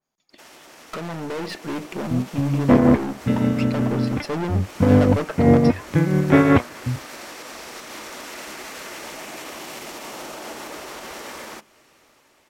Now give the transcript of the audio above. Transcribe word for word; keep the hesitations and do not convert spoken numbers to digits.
Common Voice proiektuan ingurumendu gustatuko zitzaien halakoak topatzea.